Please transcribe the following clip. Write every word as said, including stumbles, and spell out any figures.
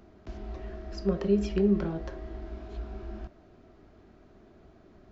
смотреть фильм брат